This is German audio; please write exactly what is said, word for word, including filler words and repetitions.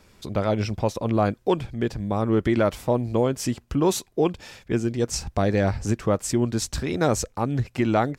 und der Rheinischen Post Online und mit Manuel Behlert von neunzig plus. Und wir sind jetzt bei der Situation des Trainers angelangt.